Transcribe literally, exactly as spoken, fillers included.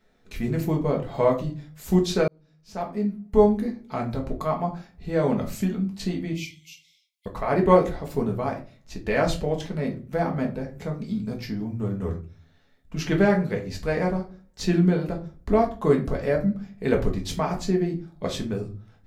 kvindefodbold, hockey, futsal samt en bunke andre programmer herunder film, tv-shows og Kvartibold har fundet vej til deres sportskanal hver mandag kl enogtyve nul nul. Du skal hverken registrere dig, tilmelde dig, blot gå ind på appen eller på dit smart-tv og se med.